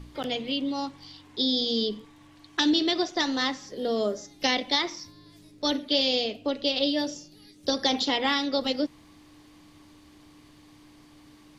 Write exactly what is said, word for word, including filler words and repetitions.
con el ritmo, y a mí me gustan más los carcas porque, porque ellos tocan charango, me gusta